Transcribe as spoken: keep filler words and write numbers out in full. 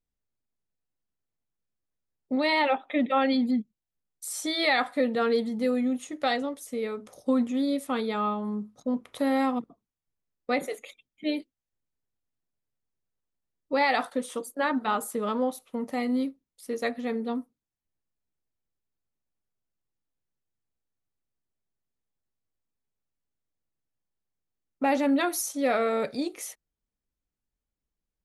Ouais, alors que dans les vid- si, alors que dans les vidéos YouTube, par exemple, c'est euh, produit, enfin, il y a un prompteur. Ouais, c'est scripté. Ouais, alors que sur Snap, bah, c'est vraiment spontané. C'est ça que j'aime bien. Bah, j'aime bien aussi euh, X.